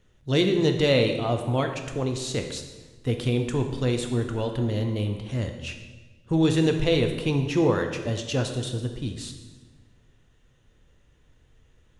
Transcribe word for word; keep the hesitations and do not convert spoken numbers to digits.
Late in the day of March twenty-sixth, they came to a place where dwelt a man named Hedge, who was in the pay of King George as justice of the peace.